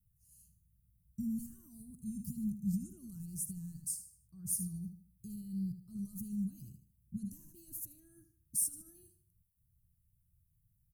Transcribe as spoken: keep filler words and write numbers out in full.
now you can utilize that arsenal in a loving way. Would that be a fair summary?